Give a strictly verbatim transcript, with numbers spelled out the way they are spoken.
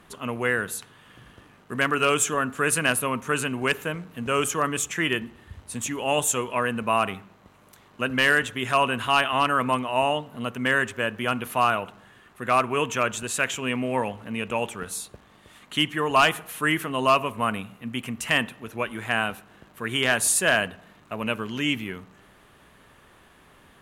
unawares. Remember those who are in prison as though in prison with them, and those who are mistreated, since you also are in the body. Let marriage be held in high honor among all, and let the marriage bed be undefiled, for God will judge the sexually immoral and the adulterous. Keep your life free from the love of money, and be content with what you have, for he has said, I will never leave you